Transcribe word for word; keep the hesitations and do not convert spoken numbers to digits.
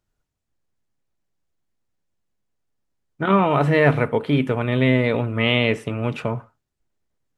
No, hace re poquito, ponele un mes y mucho.